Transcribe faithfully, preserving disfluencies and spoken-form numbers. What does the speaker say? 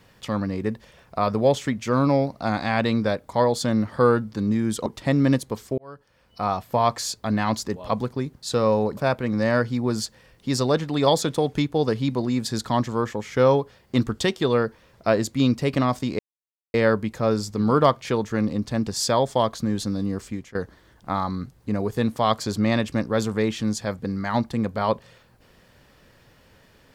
terminated. Uh, the Wall Street Journal uh, adding that Carlson heard the news oh, ten minutes before uh, Fox announced it wow. publicly. So what's happening there? He was he's allegedly also told people that he believes his controversial show in particular uh, is being taken off the air because the Murdoch children intend to sell Fox News in the near future. Um, you know, within Fox's management, reservations have been mounting about